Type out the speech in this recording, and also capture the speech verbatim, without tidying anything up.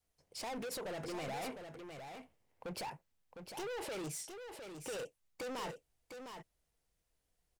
Ya empiezo con la primera, ¿eh? Con la primera, ¿eh? Escuchá, escuchá. ¿Qué me oferís? ¿Qué me oferís? ¿Qué? Te mato, te mato.